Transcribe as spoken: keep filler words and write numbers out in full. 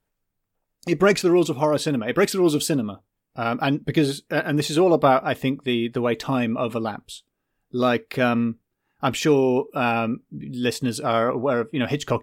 it breaks the rules of horror cinema. It breaks the rules of cinema. Um, and because, and this is all about, I think, the, the way time overlaps. Like, um, I'm sure, um, listeners are aware of, you know, Hitchcock